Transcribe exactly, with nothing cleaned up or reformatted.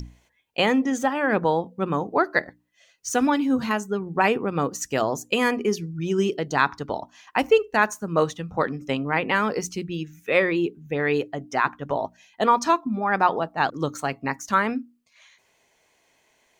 and desirable remote worker. Someone who has the right remote skills and is really adaptable. I think that's the most important thing right now, is to be very, very adaptable. And I'll talk more about what that looks like next time.